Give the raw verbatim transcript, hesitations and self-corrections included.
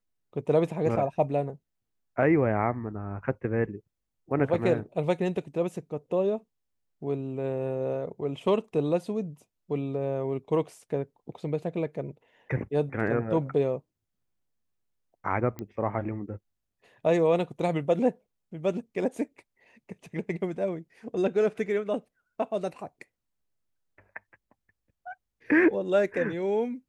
كنت لابس الحاجات اللي ما... على حبل انا. ايوه يا عم انا خدت بالي. وانا انا فاكر كمان. انا فاكر ان انت كنت لابس القطايه وال والشورت الاسود وال... والكروكس، كان اقسم بالله شكلك كان كان يد كان كان توب يا. عجبني بصراحه اليوم ده. ايوه، وانا كنت رايح بالبدله بالبدله الكلاسيك. كان شكلها جامد قوي. والله كل ما افتكر اليوم ده اقعد اضحك. والله كان يوم